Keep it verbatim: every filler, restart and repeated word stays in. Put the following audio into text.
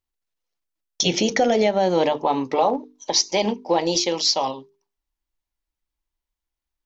Qui fica la llevadora quan plou, estén quan ix el sol.